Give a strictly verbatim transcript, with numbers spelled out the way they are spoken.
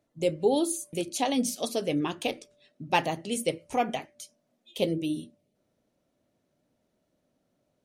The bulls, the challenge is also the market, but at least the product can be